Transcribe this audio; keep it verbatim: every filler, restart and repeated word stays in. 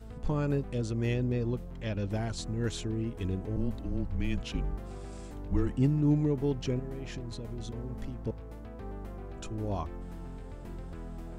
upon it as a man may look at a vast nursery in an old, old mansion, where innumerable generations of his own people to walk.